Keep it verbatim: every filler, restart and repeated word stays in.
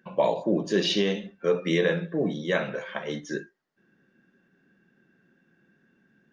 保护这些和别人不一样的孩子。